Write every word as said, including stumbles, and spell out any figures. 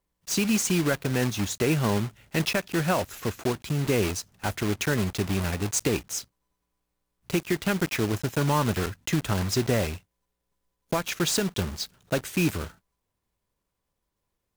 C D C recommends you stay home and check your health for fourteen days after returning to the United States. Take your temperature with a thermometer two times a day. Watch for symptoms like fever.